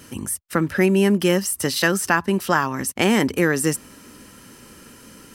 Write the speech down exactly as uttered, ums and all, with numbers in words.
From premium gifts to show-stopping flowers and irresistible